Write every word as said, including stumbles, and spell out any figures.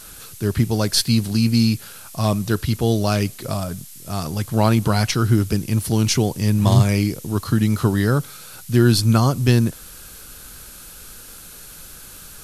There are people like Steve Levy. Um, there are people like uh, uh, like Ronnie Bratcher who have been influential in mm-hmm. my recruiting career. There has not been